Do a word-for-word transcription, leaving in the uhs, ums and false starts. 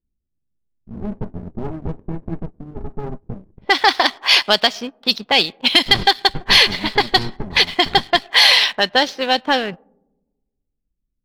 私？聞きたい？私は多分